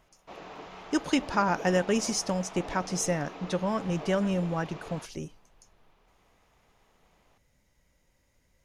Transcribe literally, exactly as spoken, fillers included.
Il prit part à la résistance des partisans durant les derniers mois du conflit.